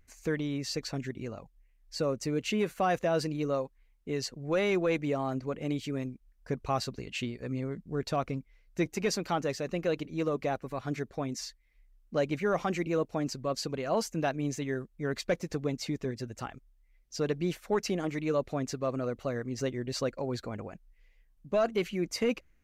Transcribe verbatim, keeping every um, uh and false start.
thirty-six hundred elo. So to achieve five thousand elo is way, way beyond what any human could possibly achieve. I mean, we're, we're talking, to, to give some context, I think like an elo gap of one hundred points, like if you're one hundred elo points above somebody else, then that means that you're you're expected to win two-thirds of the time. So to be fourteen hundred elo points above another player means that you're just like always going to win. But if you take